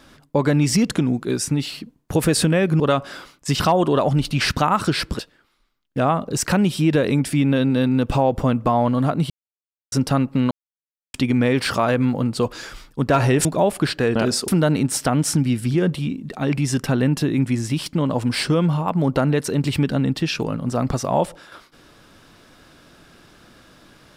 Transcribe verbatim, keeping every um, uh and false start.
organisiert genug ist, nicht professionell genug oder sich traut oder auch nicht die Sprache spricht. Ja, es kann nicht jeder irgendwie eine, eine PowerPoint bauen und hat nicht Repräsentanten die Mail schreiben und so. Und da Helfung aufgestellt ja. ist. Und dann Instanzen wie wir, die all diese Talente irgendwie sichten und auf dem Schirm haben und dann letztendlich mit an den Tisch holen und sagen, pass auf,